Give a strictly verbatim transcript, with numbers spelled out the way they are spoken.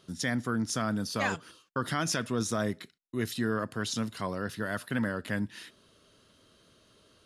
Sanford and Son. And so yeah. her concept was like, if you're a person of color, if you're African American,